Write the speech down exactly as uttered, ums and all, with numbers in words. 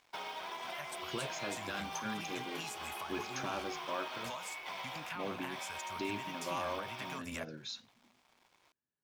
Plex has done turntables with Travis Barker, Moby, Dave Navarro, and many others.